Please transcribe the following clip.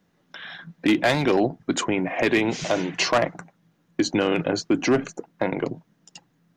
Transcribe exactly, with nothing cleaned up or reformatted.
The angle between heading and track is known as the drift angle.